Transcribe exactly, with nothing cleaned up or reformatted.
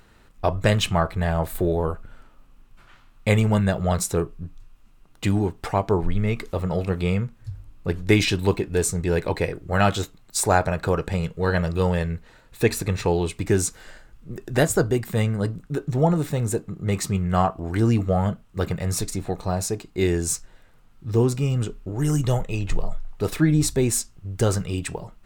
a benchmark now for anyone that wants to do a proper remake of an older game. Like, they should look at this and be like, okay, we're not just slapping a coat of paint. We're going to go in, fix the controllers, because that's the big thing. Like, the, one of the things that makes me not really want, like, an N sixty-four classic is those games really don't age well. The three D space doesn't age well.